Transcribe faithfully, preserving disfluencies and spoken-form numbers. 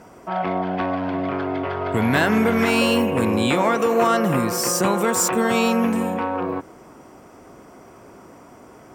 Remember me when you're the one who's silver screened.